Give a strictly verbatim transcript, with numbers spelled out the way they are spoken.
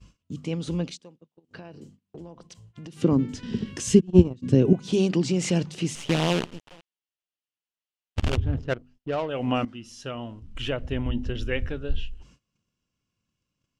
E temos uma questão para colocar logo de, de fronte, que seria esta: o que é inteligência artificial? A inteligência artificial é uma ambição que já tem muitas décadas.